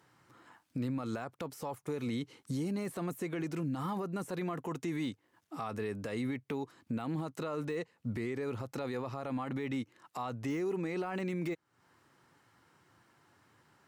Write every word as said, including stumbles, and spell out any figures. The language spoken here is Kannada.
ನಿಮ್ಮ ಲ್ಯಾಪ್ಟಾಪ್ ಸಾಫ್ಟ್ವೇರ್ಲಿ ಏನೇ ಸಮಸ್ಯೆಗಳಿದ್ರೂ ನಾವದನ್ನ ಸರಿ ಮಾಡ್ಕೊಡ್ತೀವಿ. ಆದರೆ ದಯವಿಟ್ಟು ನಮ್ಮ ಹತ್ರ ಅಲ್ಲದೆ ಬೇರೆಯವ್ರ ಹತ್ರ ವ್ಯವಹಾರ ಮಾಡಬೇಡಿ. ಆ ದೇವ್ರ ಮೇಲಾಣೆ ನಿಮಗೆ.